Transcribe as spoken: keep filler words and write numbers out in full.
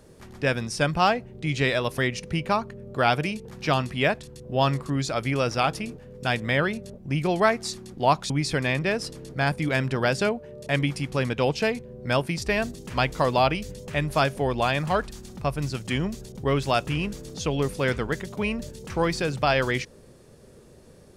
Devin Senpai, D J Elafraged Peacock, Gravity, John Piet, Juan Cruz Avila Zati, Night Mary, Legal Rights, Locks Luis Hernandez, Matthew M. Derezzo, M B T Play Madolce, Melfi Stan, Mike Carlotti, N fifty-four Lionheart, Puffins of Doom, Rose Lapine, Solar Flare the Ricka Queen, Troy Says Biracial.